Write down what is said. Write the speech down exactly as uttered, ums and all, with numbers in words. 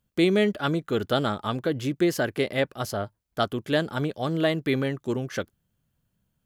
payment आमी करताना आमकां जी पे सारकें ऍप आसा, तातूंतल्यान आमी ऑनलायन पेमेंट करूंक शक